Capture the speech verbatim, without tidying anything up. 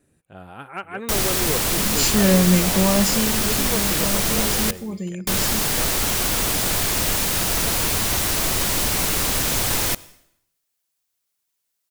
Uh, I, I don't know when we were. 是美国西西部的一个县。